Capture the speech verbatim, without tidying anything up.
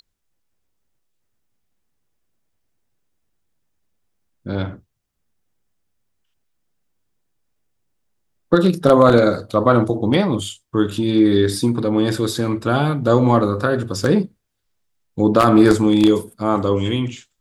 É. Por que que trabalha, trabalha um pouco menos? Porque cinco da manhã, se você entrar, dá uma hora da tarde para sair? Ou dá mesmo e eu. Ah, dá uma e vinte?